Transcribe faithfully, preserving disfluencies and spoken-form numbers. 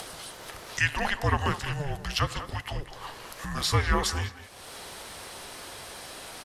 И други параметри има в бюджета, които не са ясни